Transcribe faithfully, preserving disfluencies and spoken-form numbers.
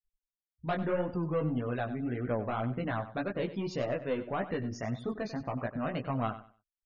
Bando thu gom nhựa làm nguyên liệu đầu vào như thế nào? Bạn có thể chia sẻ về quá trình sản xuất các sản phẩm gạch ngói này không ạ? À?